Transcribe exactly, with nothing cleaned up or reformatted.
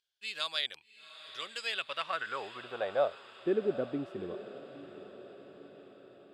రామాయణం రెండు వేల పదహారులో విడుదలైన తెలుగు డబ్బింగ్ సినిమా.